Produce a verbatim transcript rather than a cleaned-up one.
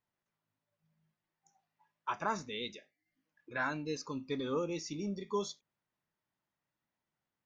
Atrás de ella, grandes contenedores cilíndricos